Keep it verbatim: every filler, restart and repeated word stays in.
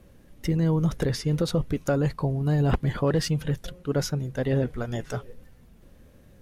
Tiene unos trescientos hospitales con una de las mejores infraestructuras sanitarias del planeta.